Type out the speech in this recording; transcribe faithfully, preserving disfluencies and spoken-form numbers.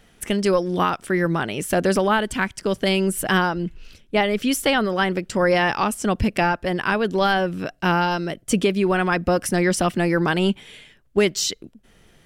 It's going to do a lot for your money. So there's a lot of tactical things. Um, yeah, and if you stay on the line, Victoria, Austin will pick up. And I would love um, to give you one of my books, Know Yourself, Know Your Money, which